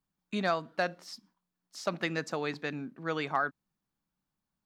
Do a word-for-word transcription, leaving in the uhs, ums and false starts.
you know, that's something that's always been really hard